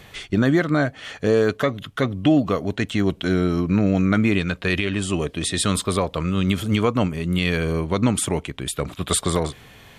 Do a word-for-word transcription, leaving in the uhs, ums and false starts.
И, наверное, как, как долго вот эти вот, ну, он намерен это реализовать, то есть если он сказал, там, ну, не в, не в одном, не в одном сроке, то есть там кто-то сказал...